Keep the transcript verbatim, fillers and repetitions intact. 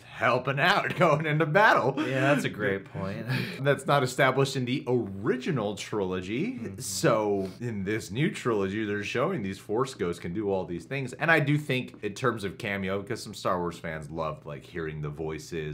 helping out, going into battle. Yeah, that's a great point. That's not established in the original trilogy. Mm-hmm. So in this new trilogy, they're showing these Force ghosts can do all these things. And I do think in terms of cameo, because some Star Wars fans love like hearing the voices